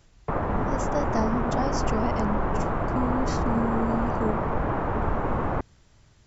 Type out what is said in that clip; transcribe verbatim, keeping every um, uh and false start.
Esther Tan Joyce Jue and Khoo Sui Hoe